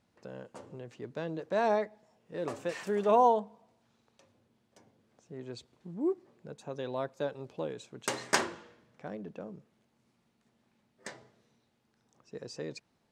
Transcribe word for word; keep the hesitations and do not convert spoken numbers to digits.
That, and if you bend it back, it'll fit through the hole. So you just whoop. That's how they lock that in place, which is kind of dumb. See, I say it's